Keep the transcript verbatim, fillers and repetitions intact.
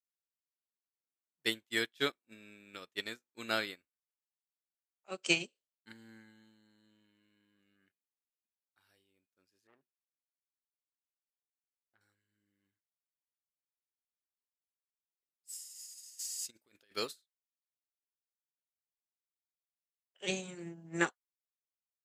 veintiocho, no tienes una bien. Ok. Mm, ay, entonces él. cincuenta y dos. Eh, no.